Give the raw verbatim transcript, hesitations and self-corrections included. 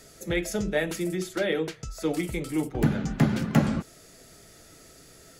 Let's make some dents in this rail so we can glue pull them.